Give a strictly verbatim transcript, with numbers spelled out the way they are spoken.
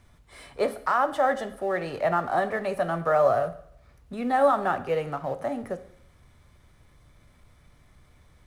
If I'm charging forty and I'm underneath an umbrella, you know I'm not getting the whole thing because